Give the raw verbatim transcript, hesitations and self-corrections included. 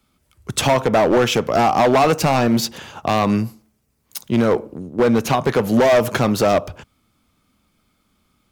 talk about worship. Uh, a lot of times, um, you know, when the topic of love comes up,